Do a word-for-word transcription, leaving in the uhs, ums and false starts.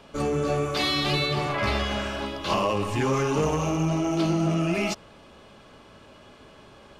Of your lonely